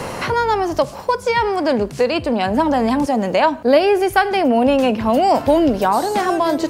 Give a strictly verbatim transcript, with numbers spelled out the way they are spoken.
편안하면서도 코지한 무드 룩들이 좀 연상되는 향수였는데요. 레이지 선데이 모닝의 경우 봄, 여름에 한번 추천